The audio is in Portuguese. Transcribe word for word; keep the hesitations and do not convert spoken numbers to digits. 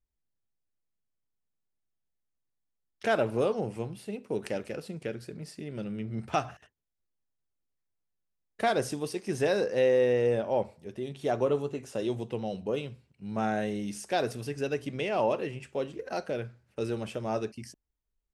Cara, vamos, vamos sim, pô. Quero, quero sim, quero que você me ensine, mano. Me, me- pá. Cara, se você quiser, é... ó, eu tenho que. Agora eu vou ter que sair, eu vou tomar um banho. Mas, cara, se você quiser daqui meia hora, a gente pode ligar, cara. Fazer uma chamada aqui.